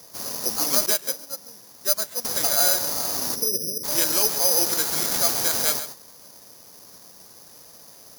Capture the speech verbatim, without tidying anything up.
Maar we hebben dat niet. Ja, maar soms dingen. Uh, je loopt al over het lichaam.